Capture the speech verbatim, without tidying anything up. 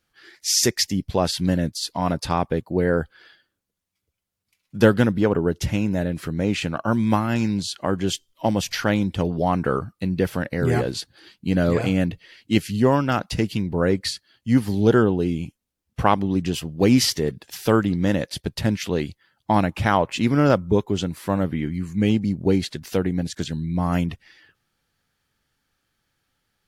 sixty plus minutes on a topic where they're going to be able to retain that information. Our minds are just almost trained to wander in different areas, yeah. you know, yeah. and if you're not taking breaks, you've literally probably just wasted thirty minutes potentially on a couch. Even though that book was in front of you, you've maybe wasted thirty minutes because your mind